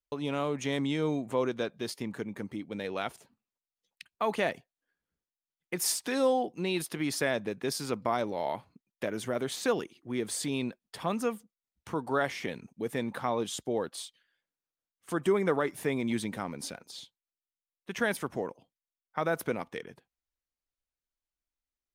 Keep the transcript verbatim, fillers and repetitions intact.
you know, J M U voted that this team couldn't compete when they left. Okay. It still needs to be said that this is a bylaw that is rather silly. We have seen tons of progression within college sports for doing the right thing and using common sense. The transfer portal, how that's been updated.